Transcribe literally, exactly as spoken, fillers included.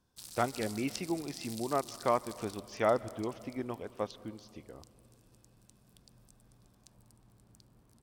Dank Ermäßigung ist die Monatskarte für Sozialbedürftige noch etwas günstiger.